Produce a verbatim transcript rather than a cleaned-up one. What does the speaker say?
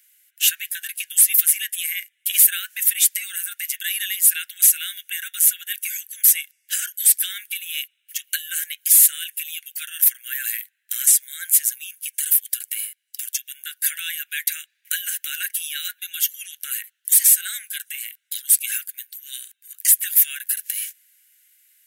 शब कदर की दूसरी फजीलत यह है कि इस रात में फरिश्ते और हजरत जिब्राईल अलैहिस्सलाम अपने रब अज़्ज़ व जल के हुक्म से हर उस काम के लिए जो अल्लाह ने इस साल के लिए मुकर्रर फरमाया है आसमान से जमीन की तरफ उतरते हैं, और जो बंदा खड़ा या बैठा अल्लाह ताला की याद में मशगूल होता है उसे सलाम करते हैं और उसके हक में दुआ व इस्तिग़फ़ार करते हैं।